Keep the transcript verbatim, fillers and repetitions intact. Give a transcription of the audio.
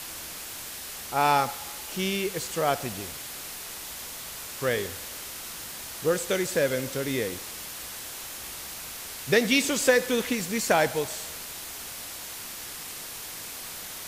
A key strategy, prayer. Verse thirty-seven, thirty-eight. Then Jesus said to his disciples,